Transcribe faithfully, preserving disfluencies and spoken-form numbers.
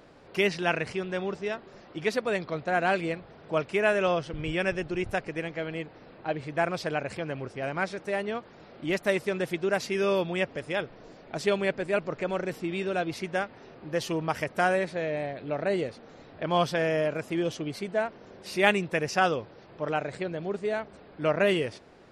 qué es la región de Murcia y qué se puede encontrar alguien, cualquiera de los millones de turistas que tienen que venir a visitarnos en la región de Murcia. Además, este año y esta edición de Fitur ha sido muy especial. Ha sido muy especial porque hemos recibido la visita de sus majestades eh, los reyes. Hemos eh, recibido su visita, se han interesado por la región de Murcia. Los reyes